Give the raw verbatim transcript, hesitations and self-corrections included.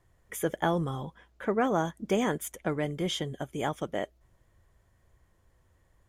of Elmo, Corella danced a rendition of the alphabet.